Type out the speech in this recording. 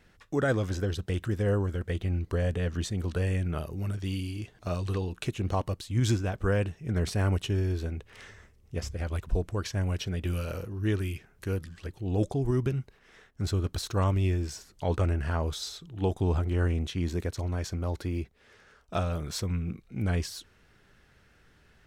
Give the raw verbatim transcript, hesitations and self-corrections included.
What I love is there's a bakery there where they're baking bread every single day, and uh, one of the uh, little kitchen pop-ups uses that bread in their sandwiches. And yes, they have like a pulled pork sandwich, and they do a really good like local Reuben. And so the pastrami is all done in-house, local Hungarian cheese that gets all nice and melty, uh, some nice